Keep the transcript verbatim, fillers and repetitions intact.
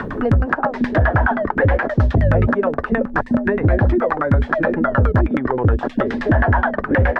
Living culture. Hey, yo, Kim, hey, man, she don't like a shit. She roll a shit.